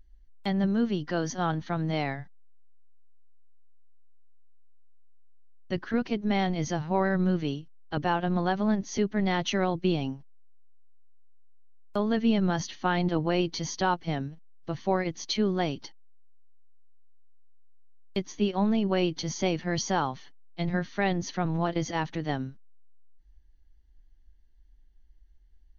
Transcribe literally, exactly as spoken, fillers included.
And the movie goes on from there. The Crooked Man is a horror movie, about a malevolent supernatural being. Olivia must find a way to stop him, before it's too late. It's the only way to save herself, and her friends from what is after them.